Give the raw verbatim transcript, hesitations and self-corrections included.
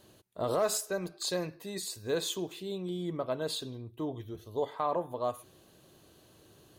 Ɣas tamettant-is d asuki i yimeɣnasen n tugdut d uḥaṛeb ɣef